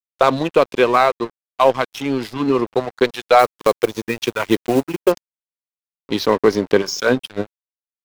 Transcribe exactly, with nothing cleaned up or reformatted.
está muito atrelado ao Ratinho Júnior como candidato a presidente da República. Isso é uma coisa interessante, né?